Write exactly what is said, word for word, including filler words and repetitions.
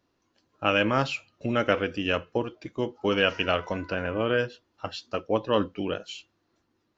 Además, una carretilla pórtico puede apilar contenedores hasta cuatro alturas.